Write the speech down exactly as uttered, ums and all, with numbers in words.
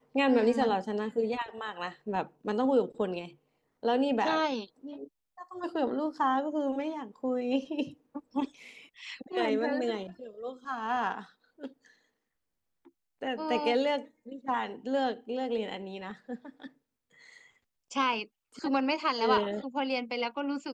งานอืแบบนี้สำหรับฉันมนะคือยากมากนะแบบมันต้องคุยกับคนไงแล้วนี่แบใช่ บถ้าต้องไปคุยกับลูกค้าก็คือไม่อยากคุย เหมืเหนื่อยอนกันเลยมันเหนื่อยคุยกับลูกค้าอะแต่เอแต่แกเลืออกวิชาเลือกเลือกเรียนอันนี้นะ ใช่คือมันไม่ทัน เแล้วอะคือออพอเรียนไปแล้วก็รู้สึก